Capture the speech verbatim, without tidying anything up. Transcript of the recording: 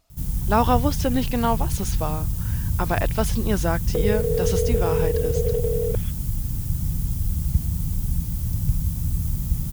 Laura wusste nicht genau, was es war, aber etwas in ihr sagte ihr, dass es die Wahrheit ist.